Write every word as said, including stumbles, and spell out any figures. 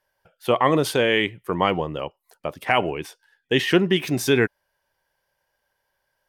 So I'm going to say, for my one, though, about the Cowboys, they shouldn't be considered